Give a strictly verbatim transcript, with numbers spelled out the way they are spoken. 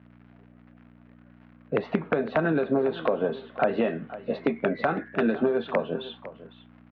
Estic pensant en les meves coses, agent, estic pensant en les meves coses.